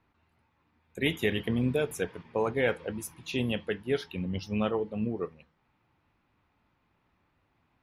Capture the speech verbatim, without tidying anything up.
Третья рекомендация предполагает обеспечение поддержки на международном уровне.